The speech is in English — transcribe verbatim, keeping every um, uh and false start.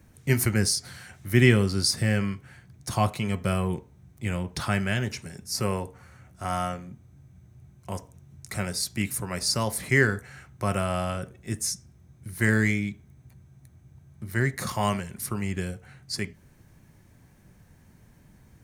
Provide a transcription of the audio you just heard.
infamous videos is him talking about, you know, time management. So um, I'll kind of speak for myself here, but uh, it's very, very common for me to say,